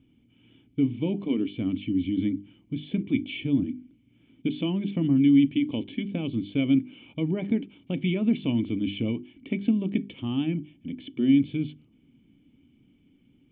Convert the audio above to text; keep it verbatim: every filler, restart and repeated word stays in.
The vocoder sound she was using was simply chilling. The song is from her new E P called two thousand seven. A record, like the other songs on the show, takes a look at time and experiences